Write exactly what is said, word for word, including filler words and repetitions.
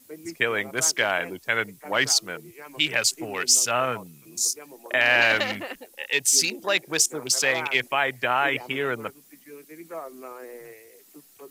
It's killing this guy, Lieutenant Weissman. He has four sons. And it seemed like Whistler was saying, if I die here in the